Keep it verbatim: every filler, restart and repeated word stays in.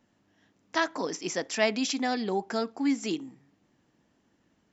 tacos is a traditional local cuisine